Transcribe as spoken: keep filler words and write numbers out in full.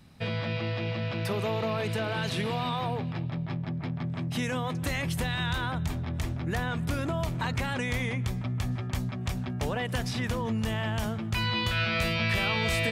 轟いたラジオ拾ってきたランプの明かり俺たちどんな顔して